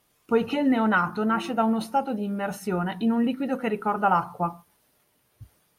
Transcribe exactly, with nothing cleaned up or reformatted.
Poiché il neonato nasce da uno stato di immersione in un liquido che ricorda l'acqua.